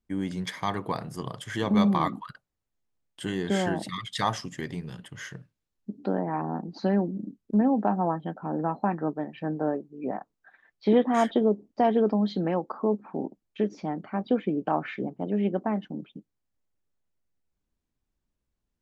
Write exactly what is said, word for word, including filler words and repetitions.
因为已经插着管子了，就是要不要拔嗯，管，这也是家对家属决定的，就是。对啊，所以我没有办法完全考虑到患者本身的意愿。其实它这个在这个东西没有科普之前，它就是一道实验，它就是一个半成品。